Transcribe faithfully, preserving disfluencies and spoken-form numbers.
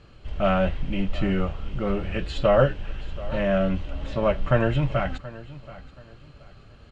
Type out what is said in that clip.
uh, need to go hit start and select printers and fax. Printers and fax.